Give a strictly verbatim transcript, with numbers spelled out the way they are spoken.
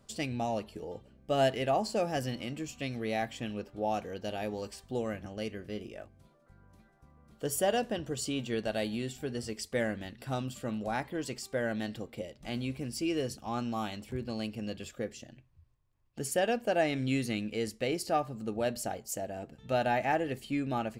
interesting molecule, but it also has an interesting reaction with water that I will explore in a later video. The setup and procedure that I used for this experiment comes from Wacker's experimental kit, and you can see this online through the link in the description. The setup that I am using is based off of the website setup, but I added a few modifications